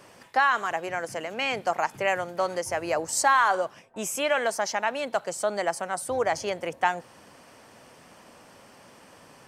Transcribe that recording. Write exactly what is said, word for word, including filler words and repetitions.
cámaras, vieron los elementos, rastrearon dónde se había usado, hicieron los allanamientos que son de la zona sur, allí en Tristán